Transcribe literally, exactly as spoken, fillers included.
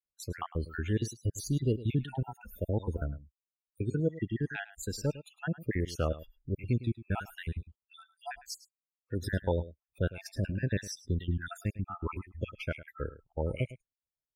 surround urges and see that you don't have to follow them. A good way to do that is to set up time for yourself when you can do nothing but relax. For example, for the next ten minutes, you can do nothing but wait for the checker or